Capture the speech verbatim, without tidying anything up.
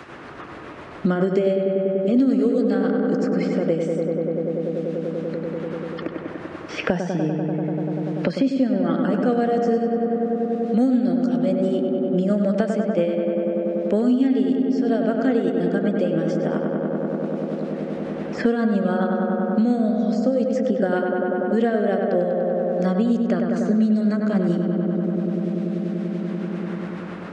まるで絵のような美しさです。しかし、年春は相変わらず門の壁に身を持たせてぼんやり空ばかり眺めていました。空にはもう細い月がうらうらとなびいた霞の中に